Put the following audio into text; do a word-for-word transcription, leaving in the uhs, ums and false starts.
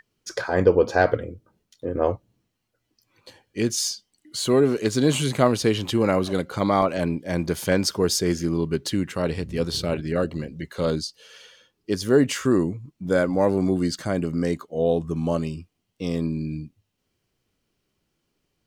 it's kind of what's happening, you know? It's sort of, it's an interesting conversation too. And I was going to come out and, and defend Scorsese a little bit too, try to hit the other side of the argument, because it's very true that Marvel movies kind of make all the money in